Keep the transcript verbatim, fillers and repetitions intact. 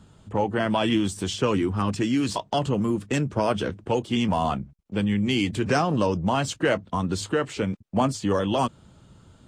program I used to show you how to use Automove in Project Pokemon, then you need to download my script on description. Once you are logged